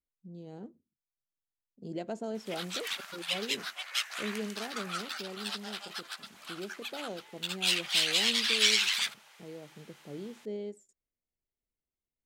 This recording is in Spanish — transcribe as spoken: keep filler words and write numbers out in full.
Ya. ¿Y le ha pasado eso antes? Porque igual es bien raro, ¿no? Que alguien tenga, porque que yo sepa, por mí ha viajado antes, ha ido a bastantes países.